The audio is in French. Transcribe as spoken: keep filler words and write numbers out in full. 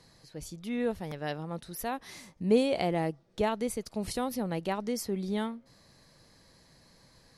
ce soit si dur, enfin il y avait vraiment tout ça, mais elle a gardé cette confiance et on a gardé ce lien